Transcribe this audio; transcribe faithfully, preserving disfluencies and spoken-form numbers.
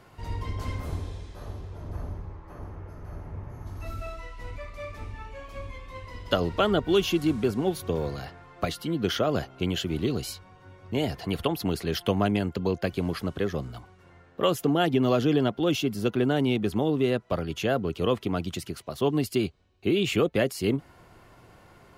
Толпа на площади безмолвствовала, почти не дышала и не шевелилась. Нет, не в том смысле, что момент был таким уж напряженным. Просто маги наложили на площадь заклинания безмолвия, паралича, блокировки магических способностей и еще пять-семь.